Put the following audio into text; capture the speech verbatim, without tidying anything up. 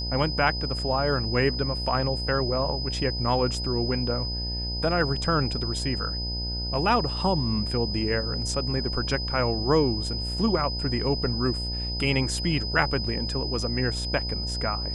I went back to the flyer and waved him a final farewell, which he acknowledged through a window. Then I returned to the receiver. A loud hum filled the air, and suddenly the projectile rose and flew out through the open roof, gaining speed rapidly until it was a mere speck in the sky.